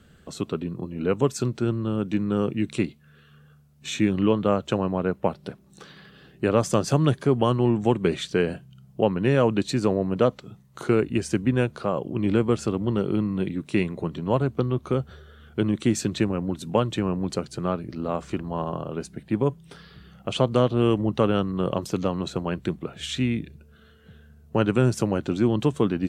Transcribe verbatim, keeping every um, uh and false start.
la sută din Unilever sunt în, din U K și în Londra cea mai mare parte. Iar asta înseamnă că banul vorbește. Oamenii au decis la un moment dat că este bine ca Unilever să rămână în U K în continuare, pentru că în U K sunt cei mai mulți bani, cei mai mulți acționari la firma respectivă. Așadar, mutarea în Amsterdam nu se mai întâmplă. Și mai devreme sau mai târziu, în tot fel de